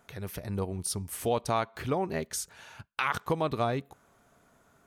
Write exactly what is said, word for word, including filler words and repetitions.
Keine Veränderung zum Vortag. Clone X acht Komma drei.